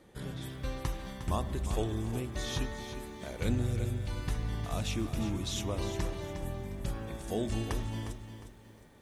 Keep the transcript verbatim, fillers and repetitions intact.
Maak dit vol met soet herinnering as jou oë swel en vol word